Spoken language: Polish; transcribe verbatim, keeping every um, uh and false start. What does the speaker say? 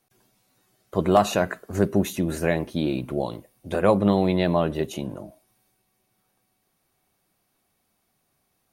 "Podlasiak wypuścił z ręki jej dłoń, drobną i niemal dziecinną."